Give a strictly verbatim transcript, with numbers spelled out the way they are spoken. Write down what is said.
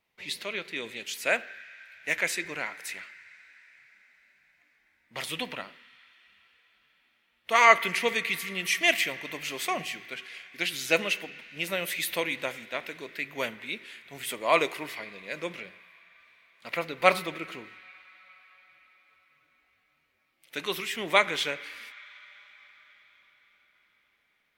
historię o tej owieczce, jaka jest jego reakcja. Bardzo dobra. Tak, ten człowiek jest winien śmierci, on go dobrze osądził. Ktoś, ktoś z zewnątrz, nie znając historii Dawida, tego, tej głębi, to mówi sobie, ale król fajny, nie? Dobry. Naprawdę bardzo dobry król. Dlatego zwróćmy uwagę, że